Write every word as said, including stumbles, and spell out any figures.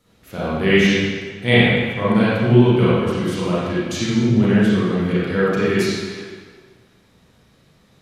Foundation, and from that pool of donors, we've selected two winners who are going to get a pair of tickets